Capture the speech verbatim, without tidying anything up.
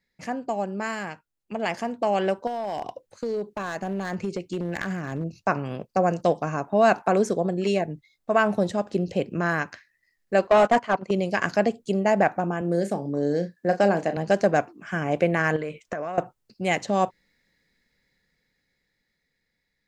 ขั้นตอนมากมันหลายขั้นตอนแล้วก็คือป่านานๆทีจะกินอาหารฝั่งตะวันตกอะค่ะเพราะว่าปารู้สึกว่ามันเลี่ยนเพราะบางคนชอบกินเผ็ดมากแล้วก็ถ้าทำทีนึงก็อ่ะก็ได้กินได้แบบประมาณมื้อสองมื้อแล้วก็หลังจากนั้นก็จะแบบหายไปนานเลยแต่ว่าแบบเนี่ยชอบ